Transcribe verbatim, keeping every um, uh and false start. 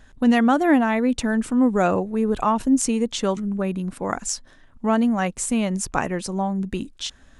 When their mother and I returned from a row, we would often see the children waiting for us, running like sand spiders along the beach.